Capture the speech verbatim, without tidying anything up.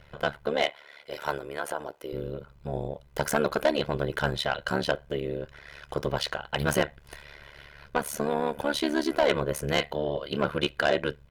また含め、えー、ファンの皆様っていう、もう、たくさんの方に本当に感謝、感謝という言葉しかありません。まあ、その、今シーズン自体もですね、こう、今振り返る